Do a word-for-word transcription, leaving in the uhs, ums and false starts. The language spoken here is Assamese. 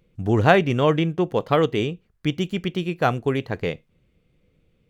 বুঢ়াই দিনৰ দিনটো পথাৰতেই পিটিকি পিটিকি কাম কৰি থাকে